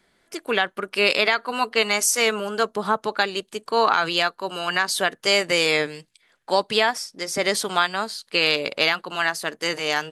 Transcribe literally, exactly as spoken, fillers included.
particular porque era como que en ese mundo post-apocalíptico había como una suerte de copias de seres humanos que eran como una suerte de